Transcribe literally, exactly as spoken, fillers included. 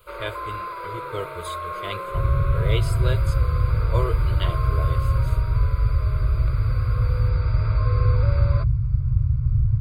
have been repurposed to hang from bracelets or necklaces.